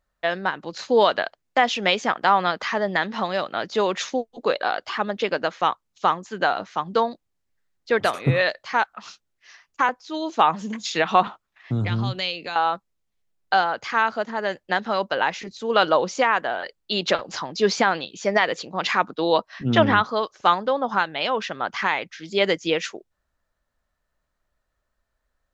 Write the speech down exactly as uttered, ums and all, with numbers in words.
人蛮不错的，但是没想到呢，她的男朋友呢就出轨了他们这个的房房子的房东，就等于她她租房子的时候，然后嗯哼，那个呃，她和她的男朋友本来是租了楼下的一整层，就像你现在的情况差不多。正常嗯，和房东的话没有什么太直接的接触，